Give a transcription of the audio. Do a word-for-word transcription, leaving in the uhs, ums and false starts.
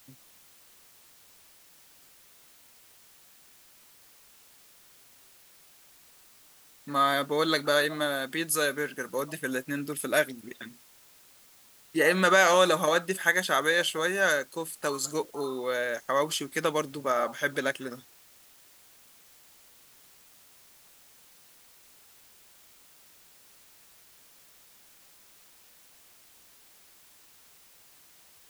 ما بقول لك بقى، يا اما بيتزا يا برجر، بودي في الاتنين دول في الاغلب يعني. يا اما بقى اه لو هودي في حاجه شعبيه شويه، كفته وسجق وحواوشي وكده، برضو ب- بحب الاكل ده.